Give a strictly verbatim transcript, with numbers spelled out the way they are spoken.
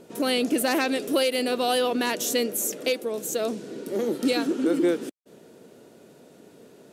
Playing because I haven't played in a volleyball match since April, so yeah. That's good.